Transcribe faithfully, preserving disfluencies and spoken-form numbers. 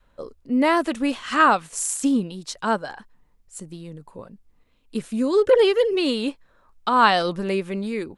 "Now that we have seen each other," said the unicorn, "if you'll believe in me, I'll believe in you."